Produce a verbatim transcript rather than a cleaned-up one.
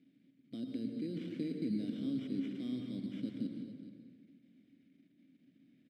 but the bill stayed in the house is far from certain.